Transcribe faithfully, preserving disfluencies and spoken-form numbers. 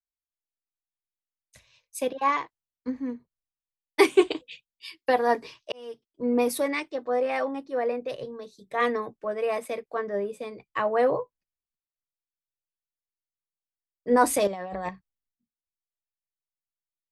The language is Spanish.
Sería ujú. Perdón, eh, me suena que podría un equivalente en mexicano podría ser cuando dicen a huevo. No sé, la verdad.